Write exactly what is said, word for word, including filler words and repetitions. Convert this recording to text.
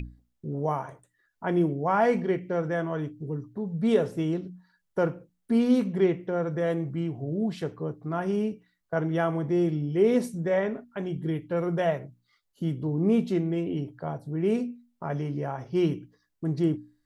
वाय आणि वाय greater than or equal to be असेल तर पी ग्रेटर दॅन बी होऊ शकत नाही, कारण यामध्ये लेस दॅन आणि ग्रेटर दॅन ही दोन्ही चिन्हे एकाच वेळी आलेली आहेत. म्हणजे